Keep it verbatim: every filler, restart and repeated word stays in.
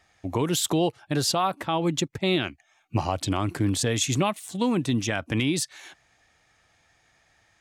will go to school at Asakawa, Japan. Mahata Nankun says she's not fluent in Japanese,